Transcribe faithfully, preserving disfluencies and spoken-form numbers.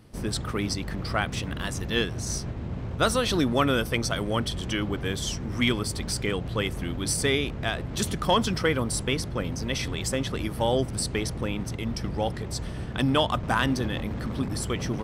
this crazy contraption as it is. That's actually one of the things I wanted to do with this realistic scale playthrough, was say, uh, just to concentrate on space planes initially, essentially evolve the space planes into rockets, and not abandon it and completely switch over